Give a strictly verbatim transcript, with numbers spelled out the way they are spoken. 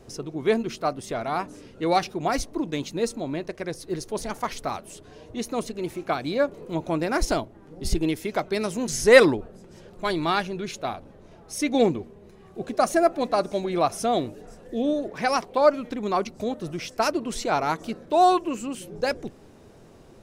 Do governo do estado do Ceará, eu acho que o mais prudente nesse momento é que eles fossem afastados. Isso não significaria uma condenação, isso significa apenas um zelo com a imagem do Estado. Segundo, o que está sendo apontado como ilação, o relatório do Tribunal de Contas do estado do Ceará, que todos os deputados